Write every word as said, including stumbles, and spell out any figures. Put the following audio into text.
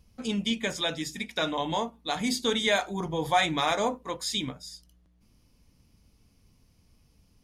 Indikas la distrikta nomo, la historia urbo Vajmaro proksimas.